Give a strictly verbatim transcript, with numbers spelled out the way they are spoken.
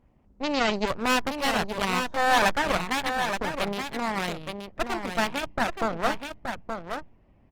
นี่ไงเยอะมากก็แค่แบบยาโซ่แล้วก็แบบให้อาหารเสริมกันนิดหน่อยก็ทำจิตใจให้ปลอดโปร่งว่าให้ปลอดโปร่งว่า